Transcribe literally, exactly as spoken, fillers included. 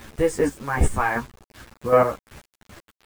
this is my file where